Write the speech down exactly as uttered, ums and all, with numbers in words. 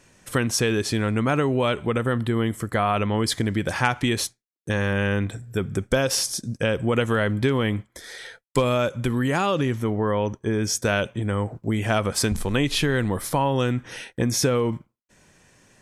friends say this, you know, no matter what, whatever I'm doing for God, I'm always going to be the happiest and the the best at whatever I'm doing. But the reality of the world is that, you know, we have a sinful nature and we're fallen. And so